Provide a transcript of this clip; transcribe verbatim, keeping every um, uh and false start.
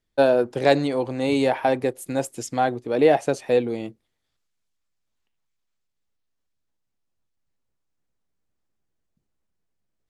آه، تغني اغنيه حاجه ناس تسمعك بتبقى ليها احساس حلو يعني.